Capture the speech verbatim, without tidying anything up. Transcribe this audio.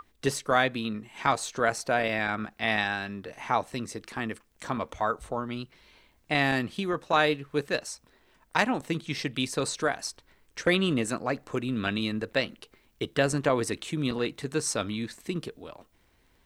describing how stressed I am and how things had kind of come apart for me. And he replied with this: I don't think you should be so stressed. Training isn't like putting money in the bank. It doesn't always accumulate to the sum you think it will.